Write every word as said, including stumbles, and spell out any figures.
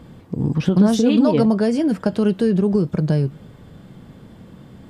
Что-то У нас среднее. Же много магазинов, которые то и другое продают.